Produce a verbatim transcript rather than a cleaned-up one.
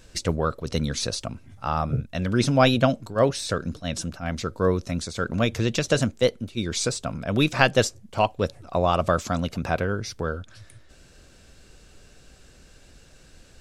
to work within your system. Um, and the reason why you don't grow certain plants sometimes or grow things a certain way, because it just doesn't fit into your system. And we've had this talk with a lot of our friendly competitors where